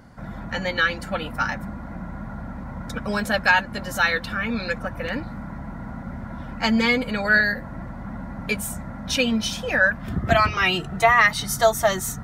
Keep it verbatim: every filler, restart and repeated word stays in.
and the nine twenty-five. Once I've got the desired time, I'm going to click it in. And then in order, it's changed here, but on my dash it still says